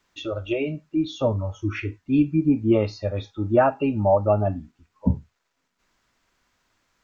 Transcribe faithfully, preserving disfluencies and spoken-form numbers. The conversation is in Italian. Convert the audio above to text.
Le sorgenti sono suscettibili di essere studiate in modo analitico.